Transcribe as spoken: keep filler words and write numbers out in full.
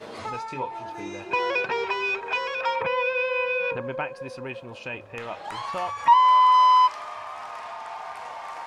There's two options for you there. Then we're back to this original shape here up to the top.